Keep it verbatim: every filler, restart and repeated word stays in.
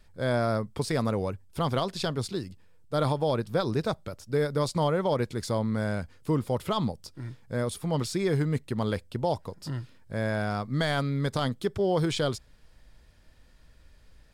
eh, på senare år, framförallt i Champions League, där det har varit väldigt öppet. Det, det har snarare varit liksom eh, full fart framåt. Mm. Eh, och så får man väl se hur mycket man läcker bakåt. Mm. Eh, men med tanke på hur Chelsea